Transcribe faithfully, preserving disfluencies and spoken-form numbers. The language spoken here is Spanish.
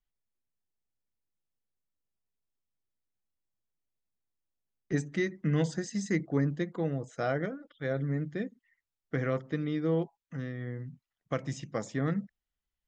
Es que no sé si se cuente como saga realmente, pero ha tenido eh, participación